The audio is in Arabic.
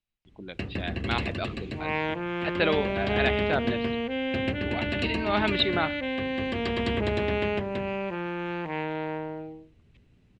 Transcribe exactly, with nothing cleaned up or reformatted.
كل المشاعر، ما احب اخذ المال حتى لو على حساب نفسي. واعتقد انه اهم شيء ما